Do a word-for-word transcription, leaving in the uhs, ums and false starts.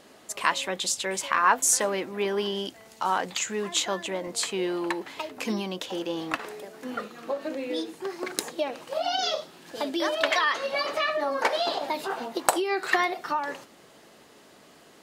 cash registers have. So it really uh, drew children to communicating. Here. A beef got. No, it's your credit card.